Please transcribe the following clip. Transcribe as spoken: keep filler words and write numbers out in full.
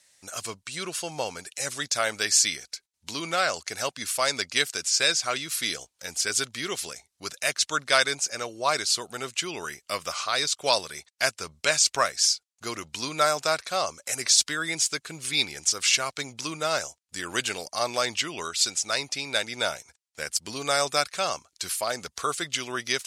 of a beautiful moment every time they see it. Blue Nile can help you find the gift that says how you feel and says it beautifully, with expert guidance and a wide assortment of jewelry of the highest quality at the best price. Go to Blue Nile dot com and experience the convenience of shopping Blue Nile, the original online jeweler since nineteen ninety-nine. That's Blue Nile dot com to find the perfect jewelry gift